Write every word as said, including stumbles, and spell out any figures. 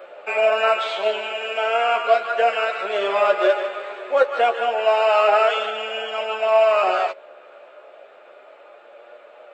ما قدمت لغد واتقوا الله إن الله